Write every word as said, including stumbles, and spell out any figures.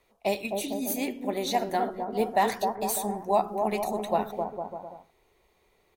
Est utilisé pour les jardins, les parcs et son bois pour les trottoirs.